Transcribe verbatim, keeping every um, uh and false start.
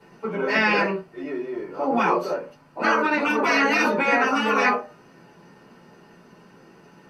And yeah, yeah. Who else? Not really nobody else being a little like